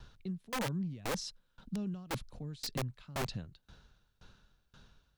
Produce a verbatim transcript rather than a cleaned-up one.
In form, yes, though not, of course, in content.